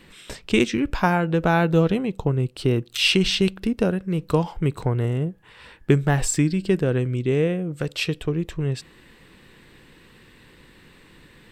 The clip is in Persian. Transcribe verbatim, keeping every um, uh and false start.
که یه جوری پرده برداری میکنه که چه شکلی داره نگاه میکنه به مسیری که داره میره و چطوری تونست